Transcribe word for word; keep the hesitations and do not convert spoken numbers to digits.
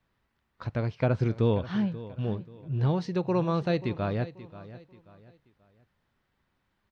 肩書きからすると、はい、もう直しどころ満載というか、や